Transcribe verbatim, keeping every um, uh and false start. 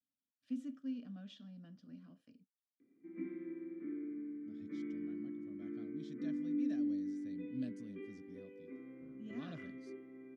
physically, emotionally, mentally healthy. I just turned my microphone back on. We should definitely be that way, as to say mentally and physically healthy for yeah. a lot of things.